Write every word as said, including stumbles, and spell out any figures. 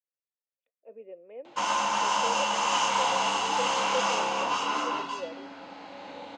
Evidentment, això depèn de